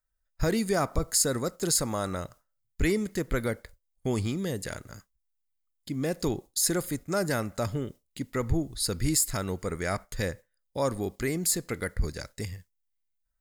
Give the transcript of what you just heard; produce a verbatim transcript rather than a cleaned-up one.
हरि व्यापक सर्वत्र समाना, प्रेम ते प्रगट हो ही मैं जाना। कि मैं तो सिर्फ इतना जानता हूं कि प्रभु सभी स्थानों पर व्याप्त है और वो प्रेम से प्रकट हो जाते हैं।